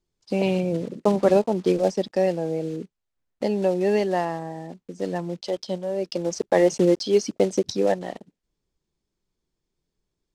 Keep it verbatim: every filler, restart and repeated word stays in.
Sí, concuerdo contigo acerca de lo del el novio de la, pues, de la muchacha, ¿no? De que no se parece. De hecho, yo sí pensé que iban a